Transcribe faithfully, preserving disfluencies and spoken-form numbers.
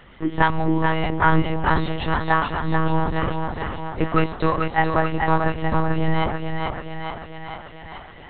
L'amore anche e questo è quello che viene